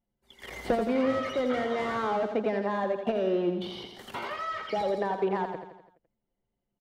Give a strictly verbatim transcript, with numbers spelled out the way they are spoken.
So if you reached in there now to get him out of the cage, that would not be happening.